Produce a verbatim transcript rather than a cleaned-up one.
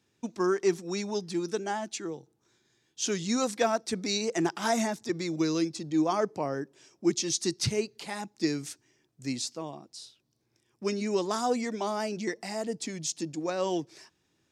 super if we will do the natural. So you have got to be, and I have to be willing to do our part, which is to take captive these thoughts. When you allow your mind, your attitudes to dwell